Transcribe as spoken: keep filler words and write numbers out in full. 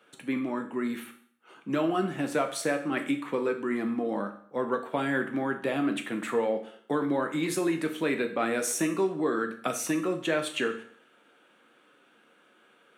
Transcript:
to be more grief. No one has upset my equilibrium more, or required more damage control, or more easily deflated by a single word, a single gesture,